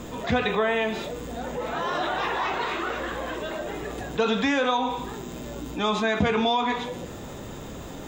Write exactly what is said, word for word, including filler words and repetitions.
Cut the grass. Does the deal though. You know what I'm saying? Pay the mortgage.